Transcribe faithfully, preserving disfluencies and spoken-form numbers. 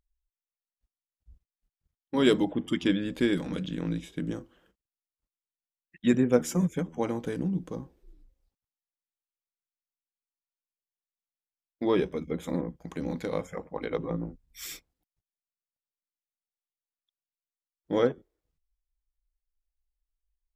Oui, il y a beaucoup de trucs à visiter, on m'a dit, on dit que c'était bien. Il y a des vaccins à faire pour aller en Thaïlande ou pas? Ouais, il n'y a pas de vaccin complémentaire à faire pour aller là-bas, non. Ouais.